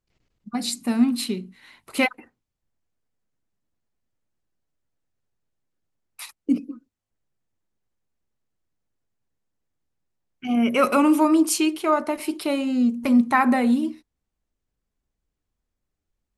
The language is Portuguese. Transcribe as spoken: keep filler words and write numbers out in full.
Bastante. Porque é, eu, eu não vou mentir que eu até fiquei tentada aí.